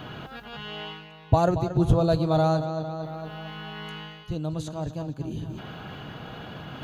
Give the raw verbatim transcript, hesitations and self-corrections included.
पार्वती पूछवा लगी महाराज ते नमस्कार क्या न करिए।